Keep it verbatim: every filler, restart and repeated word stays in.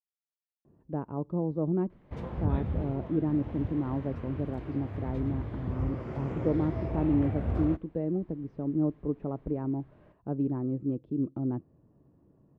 Dá alkohol zohnať, tak uh, Irán je v tomto naozaj konzervatívna krajina a ak domáci sami nezačnú tú tému, tak by som neodporúčala priamo v Iráne s niekým na